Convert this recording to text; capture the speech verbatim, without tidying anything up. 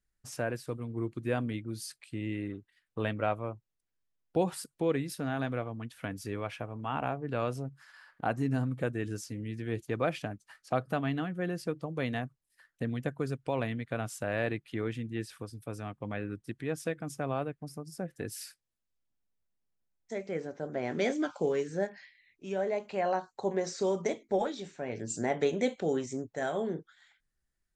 série sobre um grupo de amigos que lembrava, por, por isso, né, lembrava muito Friends. Eu achava maravilhosa a dinâmica deles, assim, me divertia bastante. Só que também não envelheceu tão bem, né? Tem muita coisa polêmica na série que hoje em dia, se fossem fazer uma comédia do tipo, ia ser cancelada com toda certeza. Certeza também, a mesma coisa. E olha que ela começou depois de Friends, né? Bem depois. Então,